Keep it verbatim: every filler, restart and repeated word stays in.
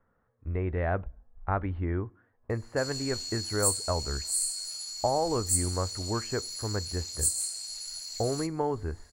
Nadab, Abihu, and seventy of Israel's elders. All of you must worship from a distance. Only Moses